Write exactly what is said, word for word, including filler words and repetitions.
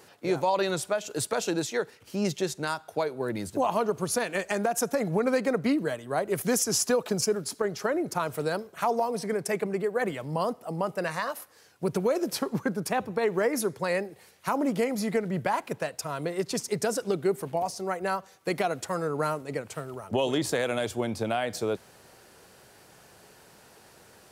Yeah. Eovaldi, and especially, especially this year, he's just not quite where he needs to well, be. Well, one hundred percent. And, and that's the thing. When are they going to be ready, right? If this is still considered spring training time for them, how long is it going to take them to get ready? A month? A month and a half? With the way the, with the Tampa Bay Rays are playing, how many games are you going to be back at that time? It just it doesn't look good for Boston right now. They got to turn it around. They got to turn it around. Well, at least they had a nice win tonight, so that.